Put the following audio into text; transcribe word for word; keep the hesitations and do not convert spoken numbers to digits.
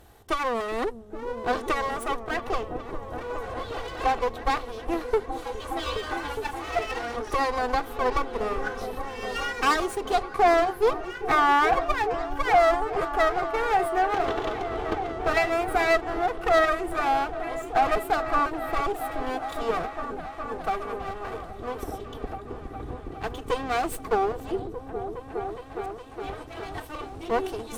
Também. Eu tenho lançado pra quê? Pra dor de barriga. Eu tô olhando a folha grande. Ah, isso aqui é couve. Ai, couve. Couve que é esse, né, mãe? Paralisar alguma coisa. Olha só como fresquinho aqui, ó. Tá vendo? Muito chique. Aqui tem mais couve. Aqui.